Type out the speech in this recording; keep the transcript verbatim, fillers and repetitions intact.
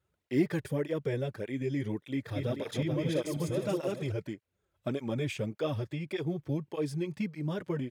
એક અઠવાડિયા પહેલાં ખરીદેલી રોટલી ખાધા પછી મને અસ્વસ્થતા લાગતી હતી અને મને શંકા હતી કે હું ફૂડ પોઈઝનિંગથી બીમાર પડીશ.